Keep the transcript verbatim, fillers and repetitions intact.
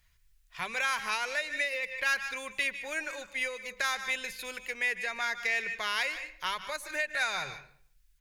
हमरा हालहि में एकटा त्रुटिपूर्ण उपयोगिता बिल शुल्क में जमा कैल पाई आपस भेटल।